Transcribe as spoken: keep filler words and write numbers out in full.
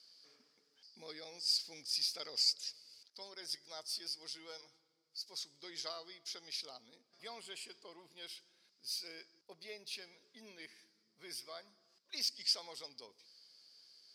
mówiąc z funkcji starosty. Tą rezygnację złożyłem w sposób dojrzały i przemyślany. Wiąże się to również z objęciem innych wyzwań bliskich samorządowi.